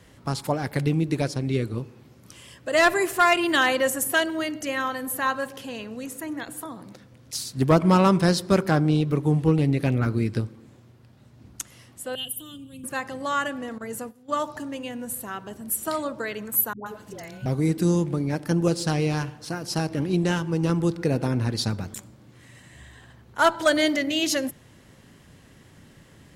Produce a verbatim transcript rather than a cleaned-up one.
Pascual Academy dekat San Diego. But every Friday night as the sun went down and Sabbath came, we sang that song. Jumat malam Vesper kami berkumpul nyanyikan lagu itu. So that song brings back a lot of memories of welcoming in the Sabbath and celebrating the Sabbath day. Lagu itu mengingatkan buat saya saat-saat yang indah menyambut kedatangan hari Sabat. Upland Indonesian